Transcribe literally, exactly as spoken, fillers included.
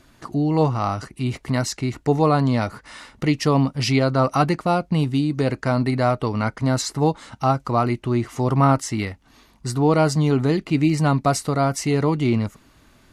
úlohách, ich kňazských povolaniach, pričom žiadal adekvátny výber kandidátov na kňazstvo a kvalitu ich formácie. Zdôraznil veľký význam pastorácie rodín,